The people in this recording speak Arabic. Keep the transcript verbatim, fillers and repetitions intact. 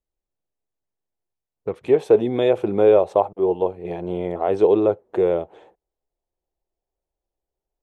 تفكير سليم مية في المية يا صاحبي، والله يعني عايز اقول لك